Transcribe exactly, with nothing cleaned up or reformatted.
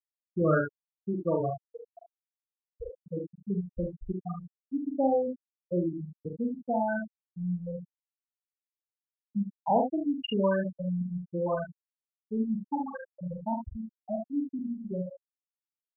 your people of the people, the visa, and also be sure that for the report and the everything that